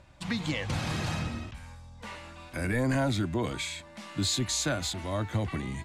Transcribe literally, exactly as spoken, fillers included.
begin. At Anheuser-Busch, the success of our company